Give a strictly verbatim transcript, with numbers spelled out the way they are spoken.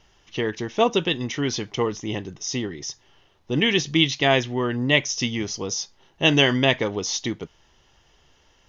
character felt a bit intrusive towards the end of the series. The nudist beach guys were next to useless, and their mecha was stupid.